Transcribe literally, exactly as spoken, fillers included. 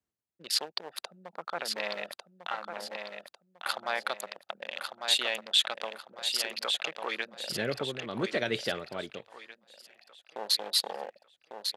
に相当負担のかかるね、あの、構え方とかね、試合の仕方をする人結構いるんだよね。なるほどね、ま、無茶ができちゃうのか、割と。そうそうそう。